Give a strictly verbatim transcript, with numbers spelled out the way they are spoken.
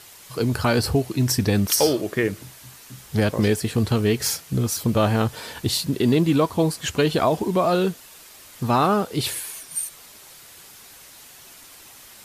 im Kreis Hochinzidenz. Oh, okay. Wertmäßig unterwegs. Das von daher, ich nehme die Lockerungsgespräche auch überall wahr. Ich